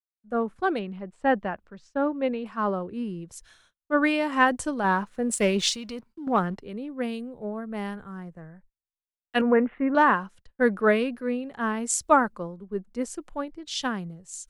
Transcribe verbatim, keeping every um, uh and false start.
Though Fleming had said that for so many Hallow Eves, Maria had to laugh and say she didn't want any ring or man either. And when she laughed, her gray-green eyes sparkled with disappointed shyness,